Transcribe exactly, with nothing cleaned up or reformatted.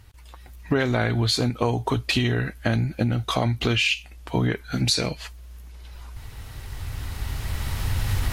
Raleigh was an old courtier and an accomplished poet himself.